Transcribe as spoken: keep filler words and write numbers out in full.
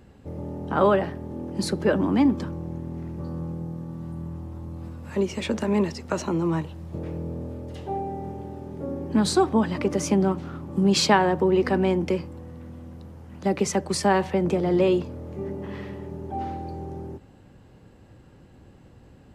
Ahora, en su peor momento. Alicia, yo también lo estoy pasando mal. No sos vos la que está siendo humillada públicamente, la que es acusada frente a la ley.